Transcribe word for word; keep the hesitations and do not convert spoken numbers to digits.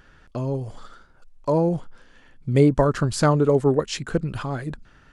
Oh, oh, May Bartram sounded over what she couldn't hide.